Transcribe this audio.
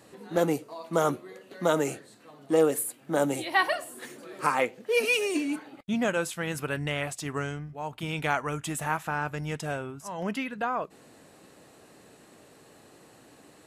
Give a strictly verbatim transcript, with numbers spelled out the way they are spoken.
Mummy, Mum, Mummy, Lewis, Mummy. Yes? Hi. You know those friends with a nasty room? Walk in, got roaches high-fiving your toes. Oh, when'd you get a dog?